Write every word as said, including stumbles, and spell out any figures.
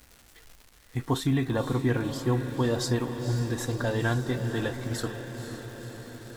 Es posible que la propia religión pueda ser un desencadenante de la esquizofrenia.